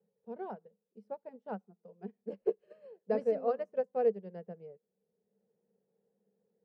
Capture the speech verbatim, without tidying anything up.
Pa rade. I svaka im čast na tome. Dakle, Mislim, one su raspoređene na ta mjesta.